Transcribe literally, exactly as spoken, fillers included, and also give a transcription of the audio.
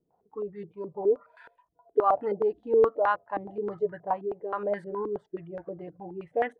कोई वीडियो हो तो आपने देखी हो तो आप काइंडली मुझे बताइएगा, मैं ज़रूर उस वीडियो को देखूंगी। फ्रेंड्स